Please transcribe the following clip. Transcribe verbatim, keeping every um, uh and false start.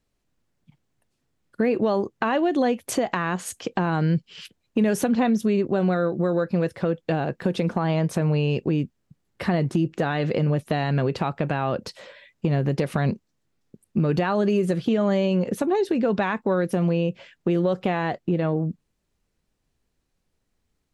Great. Well, I would like to ask, um, you know, sometimes we, when we're we're working with coach, uh, coaching clients, and we we kind of deep dive in with them, and we talk about, you know, the different modalities of healing. Sometimes we go backwards and we we look at, you know,